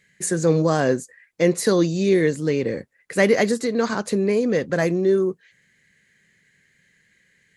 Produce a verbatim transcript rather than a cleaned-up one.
racism was until years later, because I, I just didn't know how to name it, but I knew